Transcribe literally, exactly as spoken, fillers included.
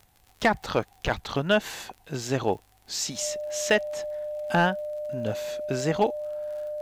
quatre quatre neuf zéro six sept un neuf zéro